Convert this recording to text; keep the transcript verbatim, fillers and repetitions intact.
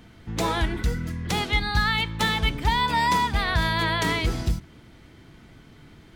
One, living life by the color line.